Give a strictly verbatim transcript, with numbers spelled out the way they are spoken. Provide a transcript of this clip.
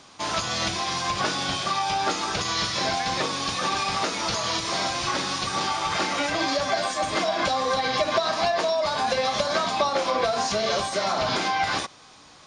Io penso solo a lei che parla in olandese della parola senza.